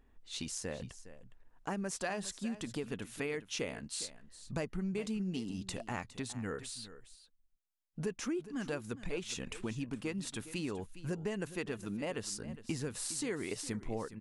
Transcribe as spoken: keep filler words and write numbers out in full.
she said. I must ask you to give it a fair chance by permitting me to act as nurse. The treatment of the patient when he begins to feel the benefit of the medicine is of serious importance.